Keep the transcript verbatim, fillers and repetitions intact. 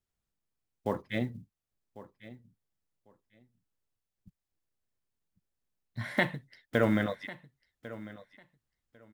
¿Por qué? ¿Por qué? ¿Por qué? Pero menos, pero menos.